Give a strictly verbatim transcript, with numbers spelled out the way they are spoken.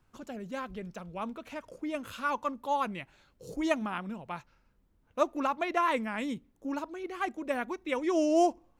เข้าใจเลยยากเย็นจังวะมันก็แค่เคลี้ยงข้าวก้อนๆเนี่ยเคลี้ยงมามึงนึกออกปะแล้วกูรับไม่ได้ไงกูรับไม่ได้กูแดกก๋วยเตี๋ยวอยู่